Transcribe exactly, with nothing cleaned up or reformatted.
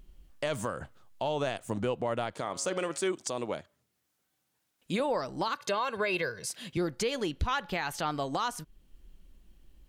ever. All that from Built Bar dot com. Segment number two, it's on the way. You're Locked On Raiders, your daily podcast on the Las